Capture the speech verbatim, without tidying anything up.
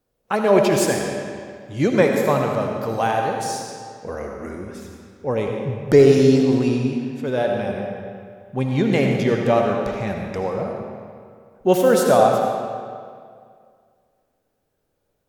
I know what you're saying. You make fun of a Gladys, or a Ruth, or a Bailey, for that matter, when you named your daughter Pandora. Well, first off,